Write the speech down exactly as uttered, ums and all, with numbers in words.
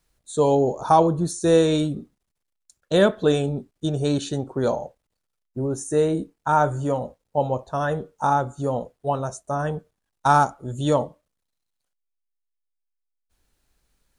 So how would you say airplane in Haitian Creole? You will say avion. One more time, avion. One last time, avion.